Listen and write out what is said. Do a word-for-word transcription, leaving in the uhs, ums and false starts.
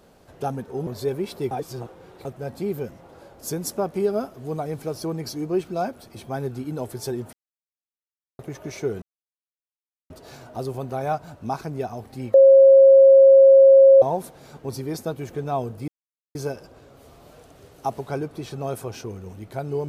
damit um. Sehr wichtig, Alternative. Zinspapiere, wo nach Inflation nichts übrig bleibt. Ich meine, die inoffizielle Inflation ist natürlich geschönt. Also von daher machen ja auch die auf. Und Sie wissen natürlich genau, diese apokalyptische Neuverschuldung, die kann nur